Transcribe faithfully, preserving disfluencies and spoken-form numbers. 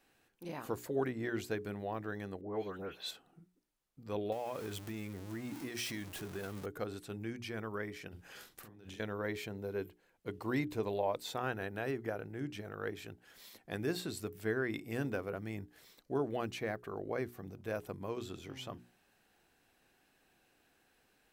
Yeah. For forty years, they've been wandering in the wilderness. The law is being reissued to them because it's a new generation from the generation that had agreed to the law at Sinai. Now you've got a new generation. And this is the very end of it. I mean, we're one chapter away from the death of Moses or something.